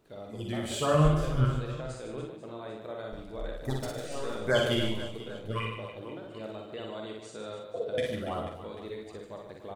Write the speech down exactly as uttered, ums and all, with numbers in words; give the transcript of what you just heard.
You do Charlotte, Becky, Becky one.